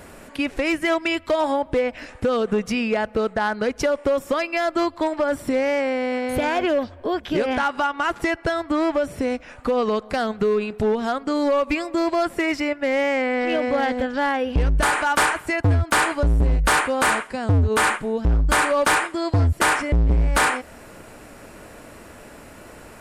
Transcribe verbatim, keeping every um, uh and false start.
que fez eu me corromper. Todo dia, toda noite eu tô sonhando com você. Sério? O quê? Eu tava macetando você, colocando, empurrando, ouvindo você gemer. Meu bota, vai. Eu tava macetando você, colocando, empurrando, ouvindo você gemer.